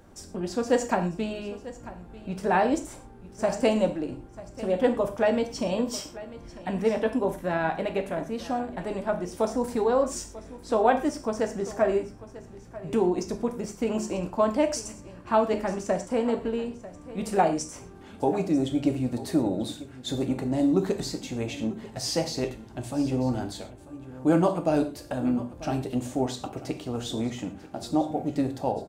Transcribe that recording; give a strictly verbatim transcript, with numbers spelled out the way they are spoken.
resources can be utilized sustainably. So we are talking of climate change, and then we are talking of the energy transition, and then we have these fossil fuels. So what this process basically do is to put these things in context, how they can be sustainably utilized. What we do is we give you the tools so that you can then look at a situation, assess it, and find your own answer. We are not about um, trying to enforce a particular solution. That's not what we do at all.